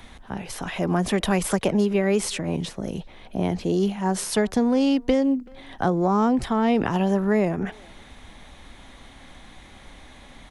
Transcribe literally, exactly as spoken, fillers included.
I saw him once or twice look at me very strangely, and he has certainly been a long time out of the room.